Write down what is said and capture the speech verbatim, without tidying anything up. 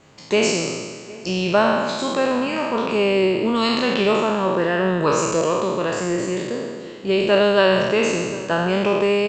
y va súper unido porque uno entra al quirófano a operar un huesito roto, por así decirlo, y ahí está la anestesia, también roté